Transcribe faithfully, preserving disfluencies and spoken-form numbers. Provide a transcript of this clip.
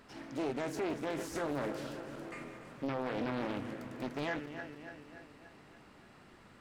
Yeah, that's it. That's so much. No way, no way. You can hear me?